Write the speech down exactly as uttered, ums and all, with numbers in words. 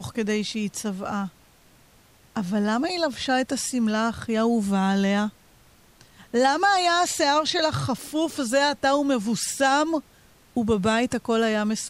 תוך כדי שהיא צבעה. אבל למה היא לבשה את הסמלה הכי אהובה עליה? למה היה השיער שלה חפוף זה עתה ומבוסם, ובבית הכל היה מסודר?